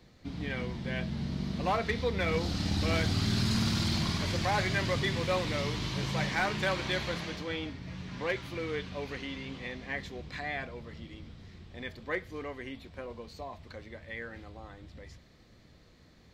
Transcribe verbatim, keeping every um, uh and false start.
You know, that a lot of people know, but a surprising number of people don't know. It's like how to tell the difference between brake fluid overheating and actual pad overheating. And if the brake fluid overheats, your pedal goes soft because you got air in the lines, basically.